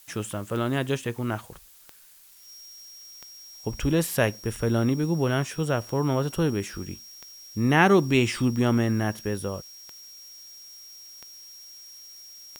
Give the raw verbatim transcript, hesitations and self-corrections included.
شستم، فلانی از جاش تکون نخورد. خب طول سگ به فلانی بگو بلند شو ظرفا رو نوبت توی بشوری، نرو بشور بیا منت بذار.